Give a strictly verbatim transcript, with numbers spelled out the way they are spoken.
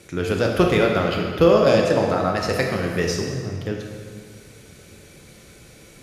Là, je veux dire, tout est hot dans le jeu. T'as, euh, tu sais, bon, dans, dans Mass Effect, on a un vaisseau dans lequel tu